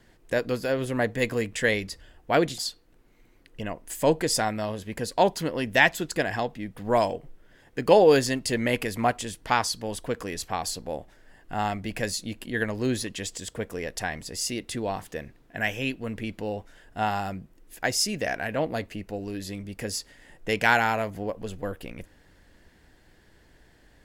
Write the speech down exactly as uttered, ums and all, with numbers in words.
That those those are my big league trades. Why would you, you know, focus on those? Because ultimately that's what's going to help you grow. The goal isn't to make as much as possible as quickly as possible, um, because you, you're going to lose it just as quickly at times. I see it too often, and I hate when people. Um, I see that. I don't like people losing because they got out of what was working.